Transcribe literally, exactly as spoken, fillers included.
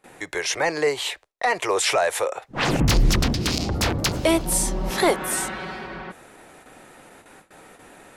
Typisch männlich, Endlosschleife. It's Fritz.